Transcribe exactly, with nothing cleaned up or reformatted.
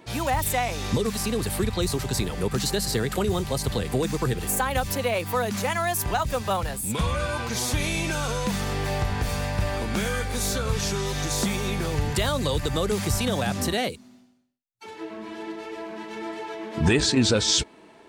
U S A. Moto Casino is a free-to-play social casino. No purchase necessary. twenty-one plus to play. Void where prohibited. Sign up today for a generous welcome bonus. Moto Casino. America's social casino. Download the Moto Casino app today. This is a